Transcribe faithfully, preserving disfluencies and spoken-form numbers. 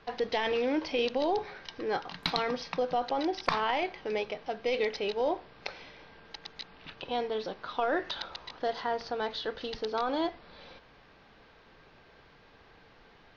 Have the dining room table, and the arms flip up on the side to make it a bigger table. And there's a cart that has some extra pieces on it.